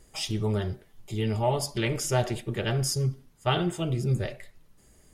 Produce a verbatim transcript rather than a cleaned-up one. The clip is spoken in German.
Abschiebungen, die den Horst längsseitig begrenzen, fallen von diesem weg.